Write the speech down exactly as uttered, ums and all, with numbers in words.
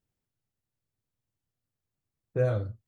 这样。